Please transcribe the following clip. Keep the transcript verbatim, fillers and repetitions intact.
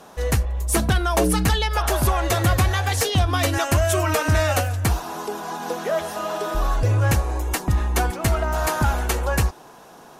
Satana usakalema kuzonda na bana bashie maine kuchula ne.